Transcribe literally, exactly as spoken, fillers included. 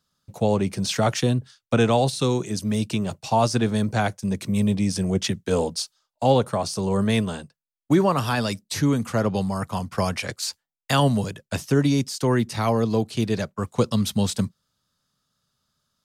quality construction, but it also is making a positive impact in the communities in which it builds all across the Lower Mainland. We want to highlight two incredible Marcom projects. Elmwood, a thirty-eight story tower located at Burquitlam's most important